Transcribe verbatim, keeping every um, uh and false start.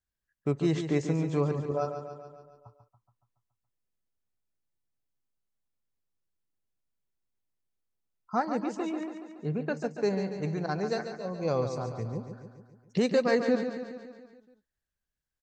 क्योंकि स्टेशन जो है थोड़ा। हाँ ये भी सही है, ये भी कर सकते हैं, एक दिन आने जाने का हो गया और साथ में। ठीक है भाई फिर।